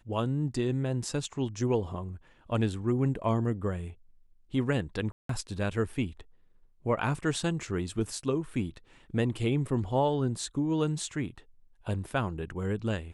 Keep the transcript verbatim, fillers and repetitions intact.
One dim ancestral jewel hung on his ruined armor grey. He rent and cast it at her feet, where after centuries with slow feet men came from hall and school and street, and found it where it lay.